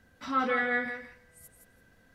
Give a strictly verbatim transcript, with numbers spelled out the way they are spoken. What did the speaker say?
Potter